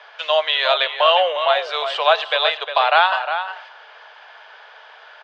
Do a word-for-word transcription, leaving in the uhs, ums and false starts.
Nome alemão, mas eu sou lá de Belém do Pará.